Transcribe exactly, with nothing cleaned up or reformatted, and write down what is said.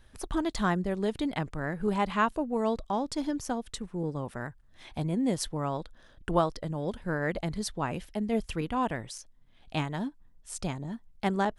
Once upon a time there lived an emperor who had half a world all to himself to rule over, and in this world dwelt an old herd and his wife and their three daughters, Anna, Stana, and Lep.